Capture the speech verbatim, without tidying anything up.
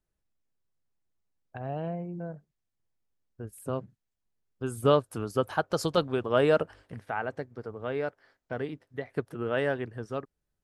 ايوه بالظبط. بالظبط بالظبط، حتى صوتك بيتغير، انفعالاتك بتتغير، طريقة الضحك بتتغير، الهزار